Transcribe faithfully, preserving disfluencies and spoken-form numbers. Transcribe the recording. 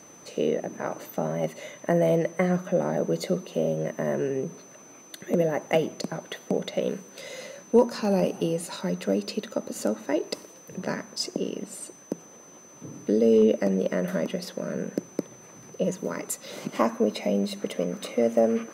to about five, and then alkali we're talking um, maybe like eight up to fourteen. What colour is hydrated copper sulfate? That is blue, and the anhydrous one is white. How can we change between the two of them?